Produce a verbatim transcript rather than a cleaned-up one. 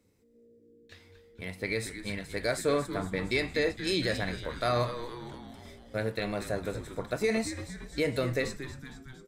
Y en este, y en este caso están pendientes y ya se han exportado. Por eso tenemos estas dos exportaciones. Y entonces